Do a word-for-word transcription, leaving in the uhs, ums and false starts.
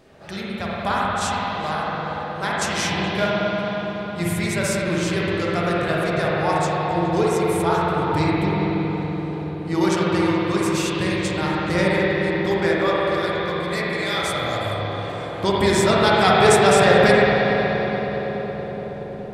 Clínica particular na Tijuca e fiz a cirurgia porque eu estava entre a vida e a morte, com dois infartos no peito, e hoje eu tenho dois estentes na artéria e estou melhor do que eu estou que nem criança, cara. Estou pisando na cabeça da serpente.